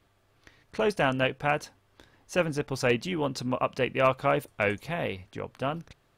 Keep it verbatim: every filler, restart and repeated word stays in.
Close down Notepad. seven zip will say, do you want to update the archive? OK, job done.